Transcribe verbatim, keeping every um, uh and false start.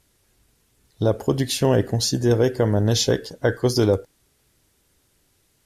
La production est considérée comme un échec à cause de la